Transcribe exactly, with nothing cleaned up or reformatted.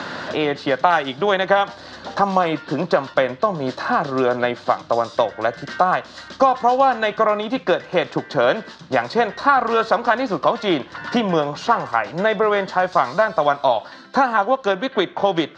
เอเชียใต้อีกด้วยนะครับทำไมถึงจำเป็นต้องมีท่าเรือในฝั่งตะวันตกและทิศใต้ก็เพราะว่าในกรณีที่เกิดเหตุฉุกเฉินอย่างเช่นท่าเรือสำคัญที่สุดของจีนที่เมืองซ่างไห่ในบริเวณชายฝั่งด้านตะวันออกถ้าหากว่าเกิดวิกฤตโควิด